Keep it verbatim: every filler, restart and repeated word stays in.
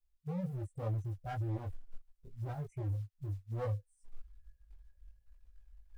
Reading the stories is bad enough, but writing is worse.